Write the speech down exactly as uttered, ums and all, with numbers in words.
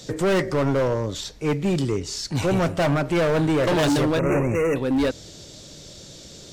Fue con los ediles. ¿Cómo estás, Matías? Buen día. ¿Cómo andan? Buen día. Buen día.